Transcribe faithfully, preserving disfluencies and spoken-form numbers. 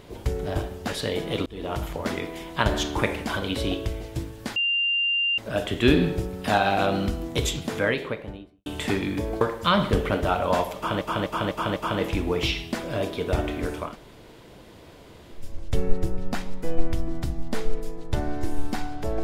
uh, I say it'll do that for you, and it's quick and easy uh, to do. Um, it's very quick and easy to work, and you can print that off and, and, and, and, and if you wish, uh, give that to your client.